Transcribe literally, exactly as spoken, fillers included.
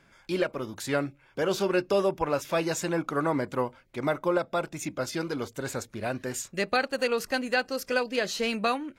y la producción, pero sobre todo por las fallas en el cronómetro que marcó la participación de los tres aspirantes. De parte de los candidatos, Claudia Sheinbaum